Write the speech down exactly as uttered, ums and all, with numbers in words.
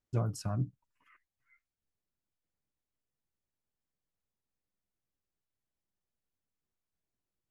episódio, sabe?